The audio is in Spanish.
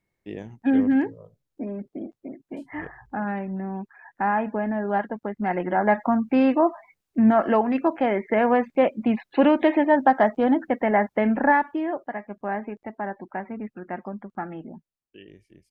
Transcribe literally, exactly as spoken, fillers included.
bien, peor Ujú. que ahora. Sí, sí, sí, sí. Ya. Ay, no. Ay, bueno, Eduardo, pues me alegró hablar contigo. No, lo único que deseo es que disfrutes esas vacaciones, que te las den rápido para que puedas irte para tu casa y disfrutar con tu familia. Sí, sí, sí.